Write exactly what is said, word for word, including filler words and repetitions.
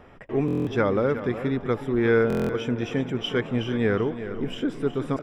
U mnie w dziale w tej chwili pracuje osiemdziesięciu trzech inżynierów i wszyscy to są